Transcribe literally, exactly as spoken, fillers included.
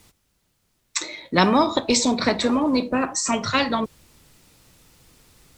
La mort et son traitement n'est pas central dans